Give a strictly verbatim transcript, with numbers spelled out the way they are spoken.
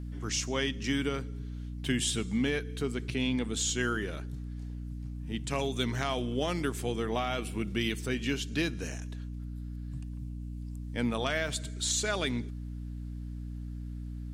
persuade Judah to submit to the king of Assyria. He told them how wonderful their lives would be if they just did that. And the last selling